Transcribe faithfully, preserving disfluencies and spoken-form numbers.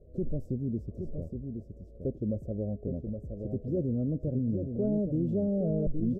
Que pensez-vous de cette histoire? Faites-le moi savoir en commentaire. Cet épisode est maintenant terminé. Quoi déjà? Oui,